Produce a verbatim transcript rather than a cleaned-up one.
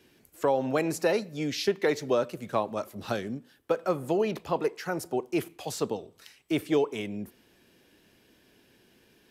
From Wednesday, you should go to work if you can't work from home, but avoid public transport if possible. If you're in